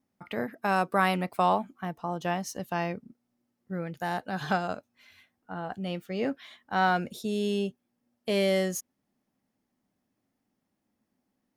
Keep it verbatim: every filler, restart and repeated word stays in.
doctor, uh, Brian McFall. I apologize if I ruined that uh, uh, name for you. Um, he is